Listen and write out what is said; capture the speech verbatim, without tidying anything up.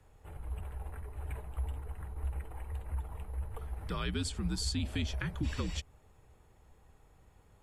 Divers from the Seafish Aquaculture